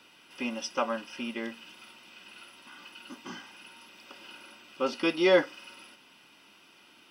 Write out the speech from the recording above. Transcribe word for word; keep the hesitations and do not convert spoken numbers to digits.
being a stubborn feeder. It was a good year.